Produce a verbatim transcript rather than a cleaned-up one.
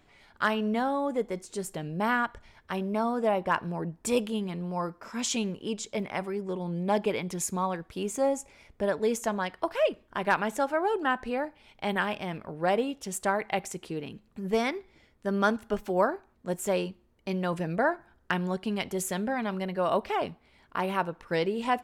I know that it's just a map. I know that I've got more digging and more crushing each and every little nugget into smaller pieces, but at least I'm like, okay, I got myself a roadmap here and I am ready to start executing. Then the month before, let's say in November, I'm looking at December and I'm going to go, okay, I have a pretty hefty